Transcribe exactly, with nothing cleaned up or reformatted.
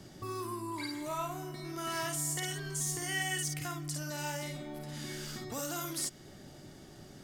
Ooh, all my senses come to life while I'm